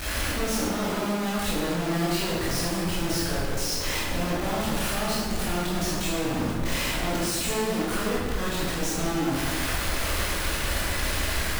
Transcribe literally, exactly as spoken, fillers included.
Destroy the credit part of his life.